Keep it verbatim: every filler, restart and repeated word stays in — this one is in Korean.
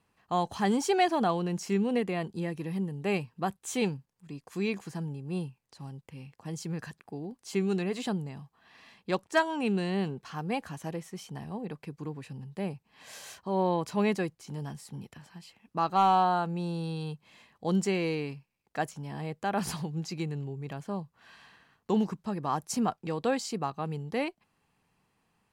어, 관심에서 나오는 질문에 대한 이야기를 했는데 마침 우리 구일구삼 님이 저한테 관심을 갖고 질문을 해주셨네요. 역장님은 밤에 가사를 쓰시나요? 이렇게 물어보셨는데 어, 정해져 있지는 않습니다. 사실 마감이 언제까지냐에 따라서 움직이는 몸이라서 너무 급하게 아침 여덟 시 마감인데